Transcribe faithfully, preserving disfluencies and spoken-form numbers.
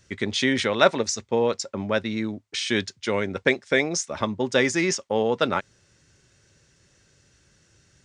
You can choose your level of support and whether you should join the pink things, the humble daisies, or the night.